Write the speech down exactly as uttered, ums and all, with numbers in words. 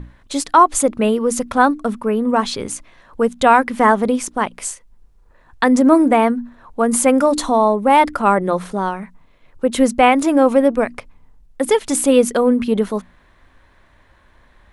Just opposite me was a clump of green rushes, with dark velvety spikes, and among them one single tall red cardinal flower, which was bending over the brook, as if to say its own beautiful